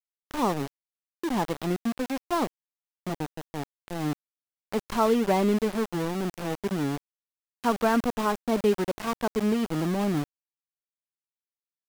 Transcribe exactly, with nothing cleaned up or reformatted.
Polly, you haven't anything for yourself, Mother Fisher exclaimed, as Polly ran into her room and told the news, how Grandpapa said they were to pack up and leave in the morning.